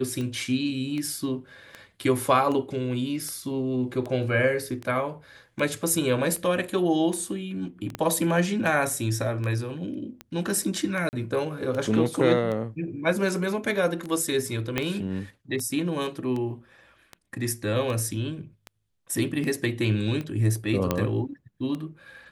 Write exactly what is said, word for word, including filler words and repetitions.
eu senti isso, que eu falo com isso, que eu converso e tal. Mas, tipo assim, é uma história que eu ouço e, e posso imaginar, assim, sabe? Mas eu não, nunca senti nada. Então, eu acho Tu que eu sou nunca. mais ou menos a mesma pegada que você, assim. Eu também Sim. desci no antro cristão, assim. Sempre respeitei muito e respeito até Aham. hoje, tudo.